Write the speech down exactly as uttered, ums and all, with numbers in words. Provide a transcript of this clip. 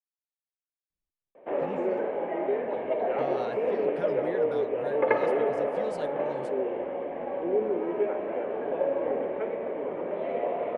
How do you feel? Uh, I feel kind of weird about Gregor Gillespie because it feels like one of those